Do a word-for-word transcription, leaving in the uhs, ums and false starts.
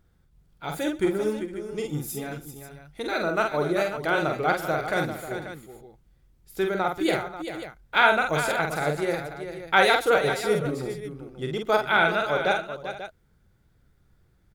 Afempenu ni nsia. Hena na na ɔyɛ Ghana Black Star kandifoɔ. Stephen Apia a na ɔhyɛ ataadeɛ a yɛatwerɛ akyire du no. Yɛ nipa a na ɔda